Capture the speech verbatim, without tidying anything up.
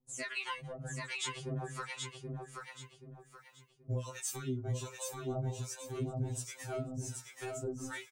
seventy-nine, seventy-nine, forget, forget, forget. Well, it's funny, well, it's funny, well, it's funny, it's because, it's because of great.